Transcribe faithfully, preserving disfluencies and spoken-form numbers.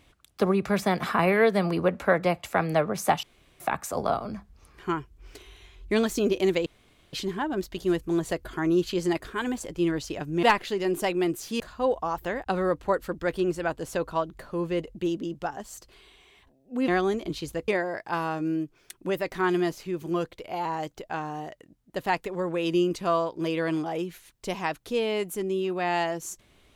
three percent higher than we would predict from the recession effects alone. Huh. You're listening to Innovation Hub. I'm speaking with Melissa Carney. She is an economist at the University of Maryland. We've actually done segments. He's co-author of a report for Brookings about the so-called COVID baby bust. We're in Maryland, and she's the here um, with economists who've looked at uh, the fact that we're waiting till later in life to have kids in the U S